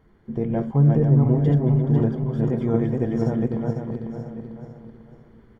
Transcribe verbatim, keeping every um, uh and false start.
de la fuente de muchas pinturas posteriores del Santo.